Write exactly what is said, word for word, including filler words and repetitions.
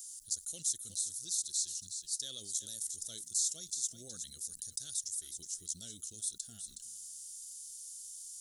As a consequence of this decision, Stella was left without the slightest warning of the catastrophe which was now close at hand.